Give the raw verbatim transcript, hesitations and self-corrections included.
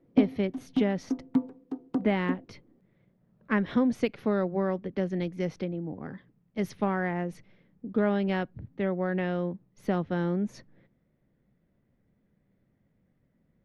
if it's just that I'm homesick for a world that doesn't exist anymore. As far as growing up, there were no cell phones.